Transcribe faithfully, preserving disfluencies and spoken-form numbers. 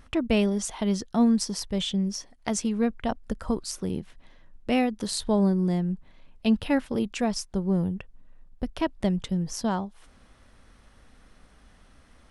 Doctor Bayliss had his own suspicions as he ripped up the coat sleeve, bared the swollen limb, and carefully dressed the wound, but kept them to himself.